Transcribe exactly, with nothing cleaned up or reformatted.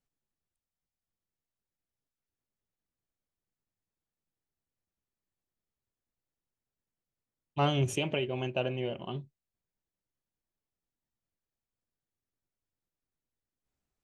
Man, siempre hay que aumentar el nivel, man.